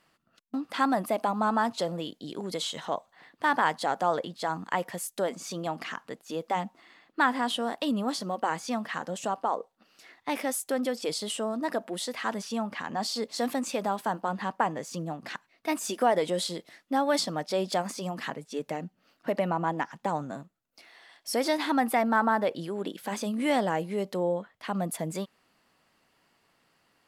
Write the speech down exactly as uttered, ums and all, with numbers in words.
他们在帮妈妈整理遗物的时候，爸爸找到了一张艾克斯顿信用卡的结单，骂他说：“哎，你为什么把信用卡都刷爆了？”艾克斯顿就解释说，那个不是他的信用卡，那是身份窃盗犯帮他办的信用卡。但奇怪的就是，那为什么这一张信用卡的结单会被妈妈拿到呢？随着他们在妈妈的遗物里发现越来越多他们曾经